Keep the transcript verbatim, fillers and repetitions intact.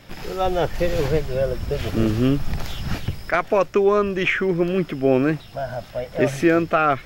Lá na feira eu vendo ela todo dia. Uhum. Capoto, o ano de chuva muito bom, né? Mas, rapaz, é Esse ano tá